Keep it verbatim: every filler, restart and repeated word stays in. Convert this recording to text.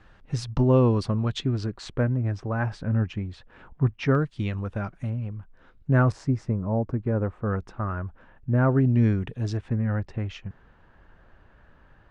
His blows, on which he was expending his last energies, were jerky and without aim, now ceasing altogether for a time, now renewed as if in irritation.